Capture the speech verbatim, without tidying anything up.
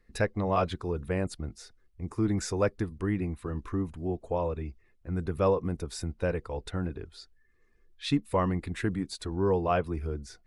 technological advancements, including selective breeding for improved wool quality and the development of synthetic alternatives. Sheep farming contributes to rural livelihoods,